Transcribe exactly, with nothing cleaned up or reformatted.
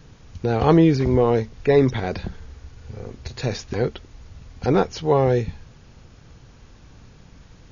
Now I'm using my gamepad uh, to test it out, and that's why